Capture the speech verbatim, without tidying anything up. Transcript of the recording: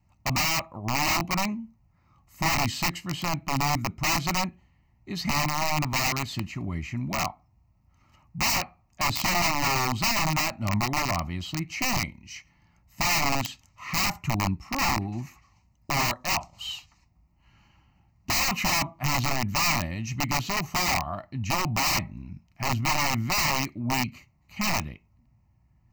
About reopening, forty-six percent believe the president is handling the virus situation well. But as summer rolls in, that number will obviously change. Things have to improve or else. Donald Trump has an advantage because so far Joe Biden has been a very weak candidate.